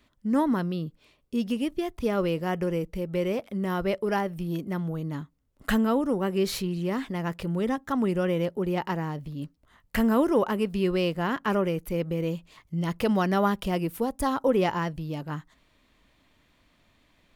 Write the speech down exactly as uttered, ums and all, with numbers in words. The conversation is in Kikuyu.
No mami, ingĩgĩthia atĩa wega ndorete mbere nawe ũrathiĩ na mwena? Kang'aurũ gagĩciria na gakĩmwĩra kamwĩrorere ũrĩa arathiĩ. Kang'aurũ agĩthiĩ wega arorete mbere, nake mwana wake agĩbuata ũrĩa athiaga.